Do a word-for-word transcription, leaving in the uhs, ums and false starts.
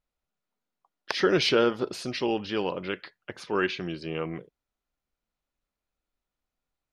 Chernyshev Central Geologic Exploration Museum